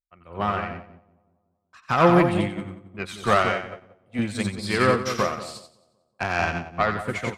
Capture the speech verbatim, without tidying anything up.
on the line. How would you describe using zero trust and artificial